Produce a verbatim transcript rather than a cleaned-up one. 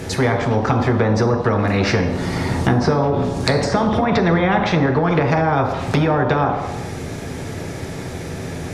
This reaction will come through benzylic bromination. And so at some point in the reaction, you're going to have B R dot